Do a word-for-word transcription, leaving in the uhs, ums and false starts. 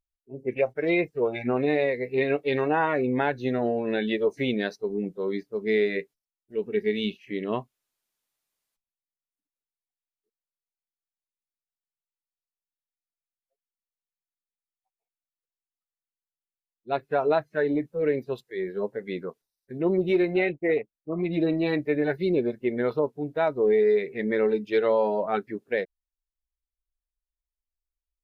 che ti ha preso e non è, e, e non ha, immagino, un lieto fine a sto punto, visto che lo preferisci, no? Lascia, lascia il lettore in sospeso, ho capito. Non mi dire niente, non mi dire niente della fine perché me lo so appuntato e, e me lo leggerò al più presto.